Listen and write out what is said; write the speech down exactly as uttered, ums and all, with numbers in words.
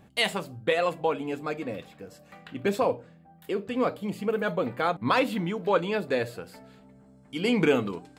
essas belas bolinhas magnéticas. E pessoal, eu tenho aqui em cima da minha bancada mais de mil bolinhas dessas. E lembrando,